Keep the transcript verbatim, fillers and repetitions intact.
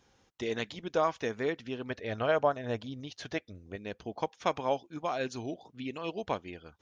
Der Energiebedarf der Welt wäre mit erneuerbaren Energien nicht zu decken, wenn der Pro-Kopf-Verbrauch überall so hoch wie in Europa wäre.